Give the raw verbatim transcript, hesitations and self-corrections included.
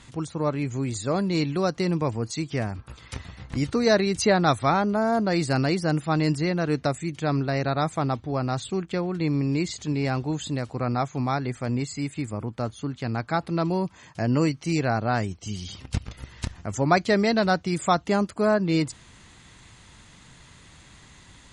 folo sy roa arivo izao ny lohatenim-baovao-tsika. Itoy ary tsy hanavahana na iza na iza ny fanenjehana ireo tafiditra amin'ilay raharaha fanapohana solika ho ny ministry ny angovo sy ny akoranafo omaly efa nisy fivarotan-tsolika nakatona moa noho ity raharaha ity. Vao maika miaina anaty faty antoka ny